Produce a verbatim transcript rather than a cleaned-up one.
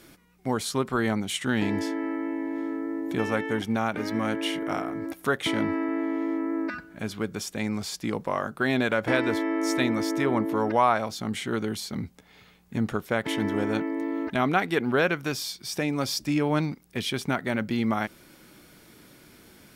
more slippery on the strings. Feels like there's not as much uh, friction as with the stainless steel bar. Granted, I've had this stainless steel one for a while, so I'm sure there's some imperfections with it. Now, I'm not getting rid of this stainless steel one. It's just not going to be my